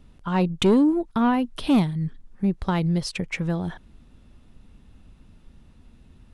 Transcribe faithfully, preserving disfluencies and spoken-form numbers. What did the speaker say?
"I do, I can," replied Mister Travilla.